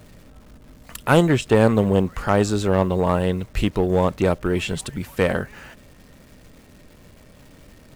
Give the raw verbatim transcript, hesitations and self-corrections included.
I understand that when prizes are on the line, people want the operations to be fair.